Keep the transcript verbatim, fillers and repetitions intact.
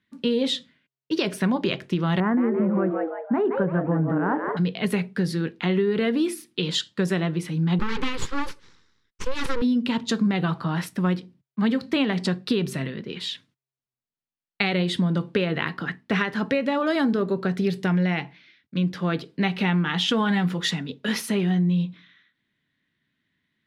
és igyekszem objektívan ránézni, hogy melyik az a gondolat, ami ezek közül előre visz, és közelebb visz egy megoldáshoz, és mi az, ami inkább csak megakaszt, vagy mondjuk tényleg csak képzelődés. Erre is mondok példákat. Tehát, ha például olyan dolgokat írtam le, mint hogy nekem már soha nem fog semmi összejönni,